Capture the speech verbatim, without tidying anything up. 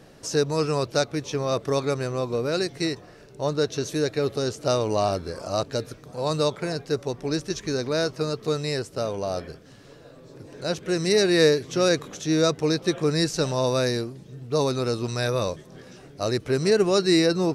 Se možemo takmičimo, a program je mnogo veliki, onda će svi da kažu to je stav vlade. A kad onda okrenete populistički da gledate, onda to nije stav vlade. Naš premijer je čovjek čiju ja politiku nisam ovaj, dovoljno razumevao, ali premijer vodi jednu